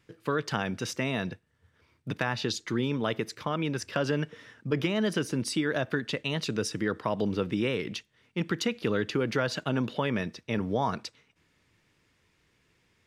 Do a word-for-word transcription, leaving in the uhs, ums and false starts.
for a time to stand. The fascist dream, like its communist cousin, began as a sincere effort to answer the severe problems of the age, in particular to address unemployment and want,